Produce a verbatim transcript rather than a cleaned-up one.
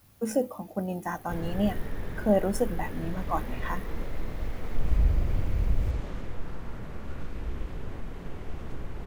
รู้สึกของคุณนินจาตอนนี้เนี่ย เคยรู้สึกแบบนี้มาก่อนไหมคะ?